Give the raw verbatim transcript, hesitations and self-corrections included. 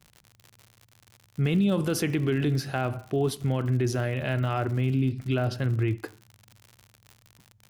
Many of the city buildings have post-modern design and are mainly glass and brick.